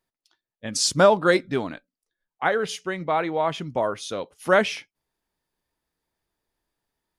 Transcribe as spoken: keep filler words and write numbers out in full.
and smell great doing it. Irish Spring Body Wash and Bar Soap. Fresh,